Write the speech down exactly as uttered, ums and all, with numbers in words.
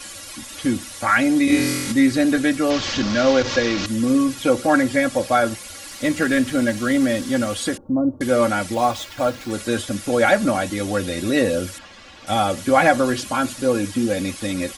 to find these, these individuals, to know if they've moved. So for an example, if I've entered into an agreement, you know, six months ago and I've lost touch with this employee, I have no idea where they live. Uh, do I have a responsibility to do anything at